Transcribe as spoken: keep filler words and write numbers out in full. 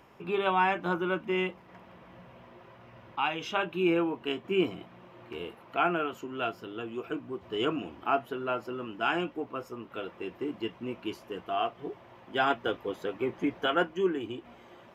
की रिवायत हज़रत आयशा की है। वो कहती हैं कि कान रसूलुल्लाह सल्लल्लाहु अलैहि वसल्लम युहिब्बु तयम्मुन, आप सल्लल्लाहु अलैहि वसल्लम दाएं को पसंद करते थे जितनी की इस्तिताअत हो, जहाँ तक हो सके, फी तरज्जुलिही,